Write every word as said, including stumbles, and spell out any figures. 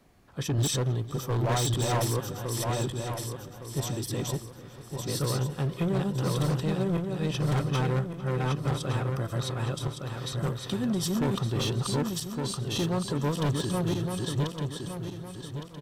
I shouldn't suddenly put a lie to our this should be stated. So an ignorant authoritative innovation of matter, paradigms, I have a preference, I have a preference. Given these four conditions, if you want to vote on this,